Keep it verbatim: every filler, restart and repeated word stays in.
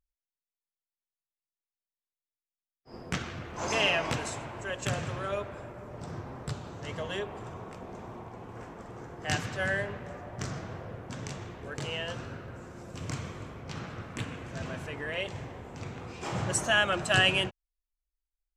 Okay, I'm going to stretch out the rope, make a loop, half turn, work in, grab my figure eight. This time I'm tying in